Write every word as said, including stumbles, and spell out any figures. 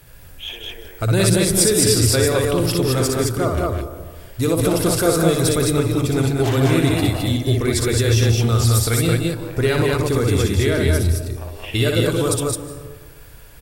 Одна из моих целей состояла в том, чтобы раскрыть правду. Дело в том, что сказанное господином Путиным об Америке и о происходящем у нас в стране прямо противоречит реальности. И я готов вас